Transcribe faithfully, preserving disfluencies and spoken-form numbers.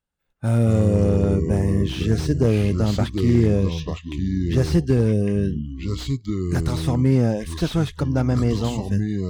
Euh, ben, j'essaie de, d'embarquer, euh, j'essaie de, j'essaie de la transformer, euh, faut que ça soit comme dans ma maison, en fait.